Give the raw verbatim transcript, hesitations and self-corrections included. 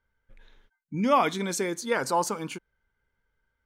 No, I was just gonna say it's yeah, it's also interesting.